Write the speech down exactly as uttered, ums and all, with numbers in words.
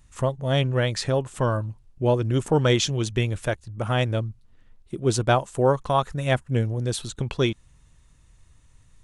Front-line ranks held firm while the new formation was being effected behind them. It was about four o'clock in the afternoon when this was complete.